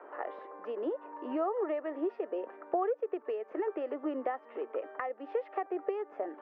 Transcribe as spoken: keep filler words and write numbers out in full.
যিনি young rebel হিসেবে পরিচিতি পেয়েছিলেন তেলুগু ইন্ডাস্ট্রিতে আর বিশেষ খ্যাতি পেয়েছেন